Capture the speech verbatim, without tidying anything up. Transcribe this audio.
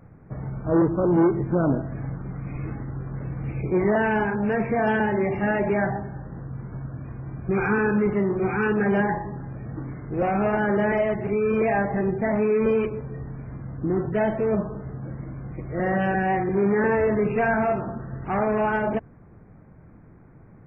أو يصلي إسلاما. إذا مشى لحاجة معامل المعاملة وهو لا يدري أتنتهي مدته من شهر أو